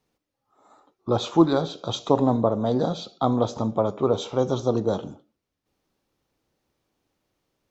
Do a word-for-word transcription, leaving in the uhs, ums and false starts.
Les fulles es tornen vermelles amb les temperatures fredes de l'hivern.